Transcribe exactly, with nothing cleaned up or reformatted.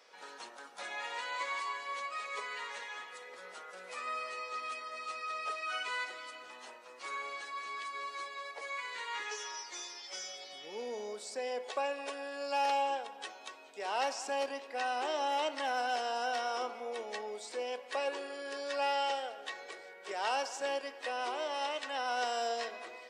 मुँह से पल्ला क्या सरकाना, मुँह से पल्ला क्या सरकाना,